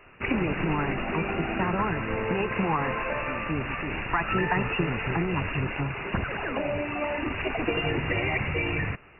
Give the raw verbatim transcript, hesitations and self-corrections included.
To make more, S H dot org. Make more. Brought to you by T. On the Music.